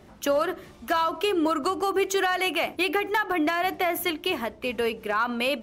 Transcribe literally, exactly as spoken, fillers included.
चोर गांव के मुर्गों को भी चुरा ले गए। ये घटना भंडारा तहसील के हत्तीडोई ग्राम में